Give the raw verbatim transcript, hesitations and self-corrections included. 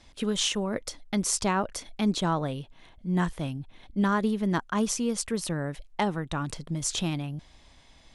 He was short and stout and jolly. Nothing, not even the iciest reserve, ever daunted Miss Channing.